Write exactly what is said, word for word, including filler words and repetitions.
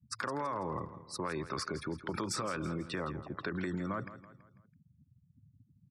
скрывала свои, так сказать, вот потенциальную тягу к употреблению напитков.